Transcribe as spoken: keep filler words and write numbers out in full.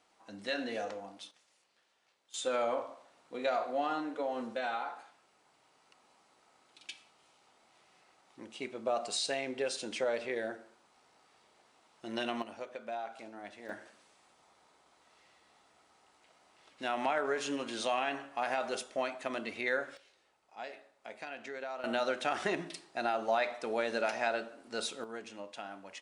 and then the other ones. So we got one going back. And keep about the same distance right here. And then I'm going to hook it back in right here. Now my original design, I have this point coming to here. I, I kind of drew it out another time, and I like the way that I had it this original time, which